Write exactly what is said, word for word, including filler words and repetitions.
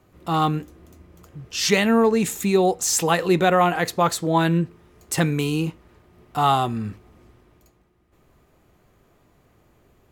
Um, generally feel slightly better on Xbox One to me. Um,